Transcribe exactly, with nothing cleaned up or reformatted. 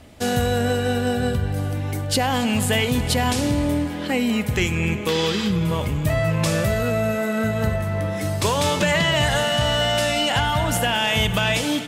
Trang giấy trắng hay tình tôi mộng mơ. Cô bé ơi áo dài bay